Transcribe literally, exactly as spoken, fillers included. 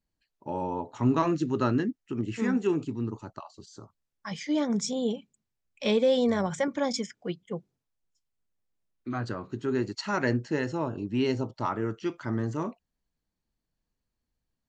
어, 관광지보다는 좀 이제 응. 휴양지 온 기분으로 갔다 왔었어. 아, 휴양지? 엘에이나 막 음. 샌프란시스코 이쪽. 맞아. 그쪽에 이제 차 렌트해서 위에서부터 아래로 쭉 가면서